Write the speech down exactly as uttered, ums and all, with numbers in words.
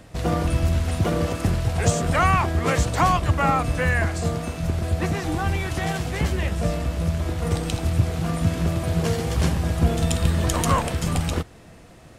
Stop! Let's talk about this! This is none of your damn business! Go, go!